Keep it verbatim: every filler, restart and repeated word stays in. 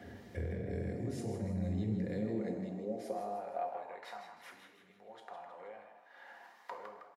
Øh, udfordringen i hjemmet er jo, at min mor og far arbejder ikke sammen, fordi min mors paranoia